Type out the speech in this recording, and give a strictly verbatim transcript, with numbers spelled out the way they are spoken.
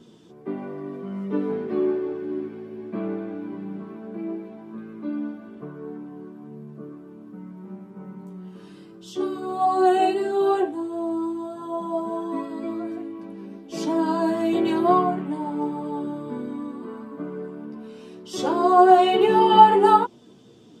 Shine your light, shine your light, shine your light.